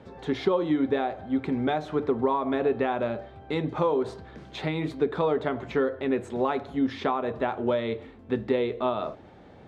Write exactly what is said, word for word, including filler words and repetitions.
to show you that you can mess with the raw metadata in post, change the color temperature, and it's like you shot it that way the day of.